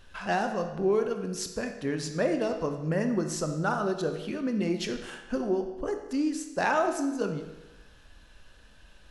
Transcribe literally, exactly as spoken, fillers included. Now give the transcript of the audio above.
Have a board of inspectors made up of men with some knowledge of human nature who will put these thousands of